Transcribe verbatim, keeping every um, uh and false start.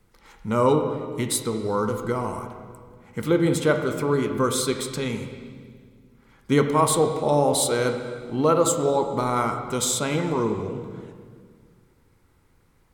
No, it's the Word of God. In Philippians chapter three at verse sixteen, the Apostle Paul said, "Let us walk by the same rule